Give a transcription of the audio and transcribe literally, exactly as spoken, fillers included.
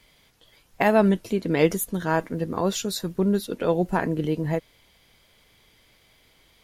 Er war Mitglied im Ältestenrat und im Ausschuss für Bundes- und Europaangelegenheiten.